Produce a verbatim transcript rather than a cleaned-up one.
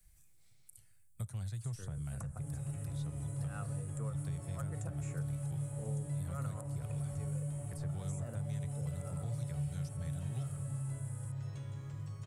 No kyllä se jossain määrin pitää ottiinsa, mutta, mutta ei, ei välttämättä niin kuin ihan kaikkialla. Että se voi olla tämä mielikuva niin kuin ohjaa myös meidän loppuun.